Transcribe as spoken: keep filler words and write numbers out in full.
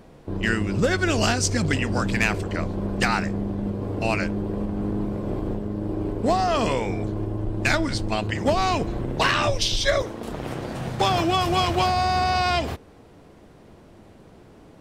You live in Alaska, but you work in Africa. Got it. On it. Whoa! That was bumpy. Whoa! Wow, shoot! Whoa, whoa, whoa, whoa!